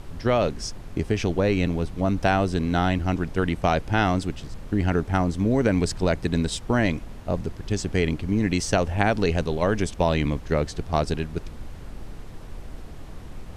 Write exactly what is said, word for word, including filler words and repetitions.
drugs. The official weigh-in was one thousand nine hundred thirty-five pounds, which is three hundred pounds more than was collected in the spring. Of the participating communities, South Hadley had the largest volume of drugs deposited, with